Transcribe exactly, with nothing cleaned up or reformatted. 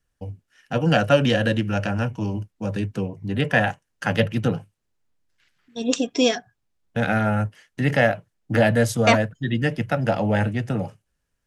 Aku nggak tahu dia ada di belakang aku waktu itu. Jadi kayak kaget gitu loh. Jadi situ ya. Nah, eh, jadi kayak nggak ada suara itu, jadinya kita nggak aware gitu loh.